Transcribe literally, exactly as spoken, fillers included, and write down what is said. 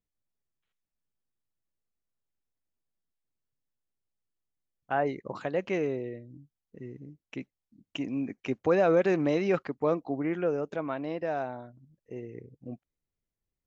Ay, ojalá que, eh, que, que, que pueda haber medios que puedan cubrirlo de otra manera, eh,